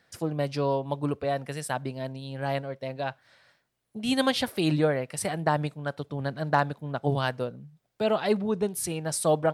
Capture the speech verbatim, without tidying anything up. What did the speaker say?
full medyo magulo pa yan kasi sabi nga ni Ryan Ortega, hindi naman siya failure eh kasi ang dami kong natutunan, ang dami kong nakuha doon. Pero I wouldn't say na sobrang